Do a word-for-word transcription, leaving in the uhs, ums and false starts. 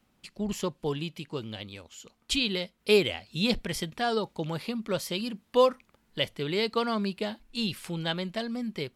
discurso político engañoso. Chile era y es presentado como ejemplo a seguir por la estabilidad económica y, fundamentalmente,